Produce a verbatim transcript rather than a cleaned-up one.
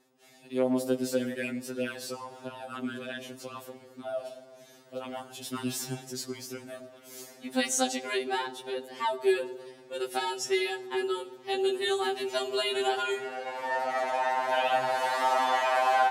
You almost did the same again today, so uh, I made an entrance off him, uh, but I'm not just managed to, to squeeze through now. You played such a great match, but how good were the fans here and on Henman Hill and in Dunblane and at home?